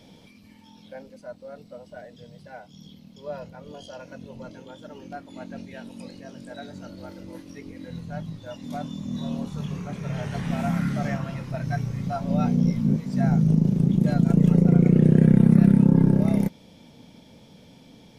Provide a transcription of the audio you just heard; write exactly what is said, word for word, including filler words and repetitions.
dan Kesatuan Bangsa Indonesia. Dua, kami masyarakat Kabupaten Pasar meminta kepada pihak Kepolisian Negara Kesatuan Republik Indonesia dapat mengusut tuntas terhadap para aktor yang menyebarkan berita hoax di Indonesia. Tiga, kami masyarakat